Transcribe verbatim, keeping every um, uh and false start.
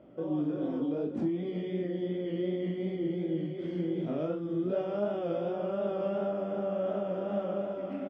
التي